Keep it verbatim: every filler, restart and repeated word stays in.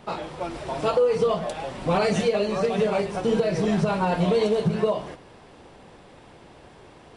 他都会说，马来西亚人现在还住在树上啊，你们有没有听过？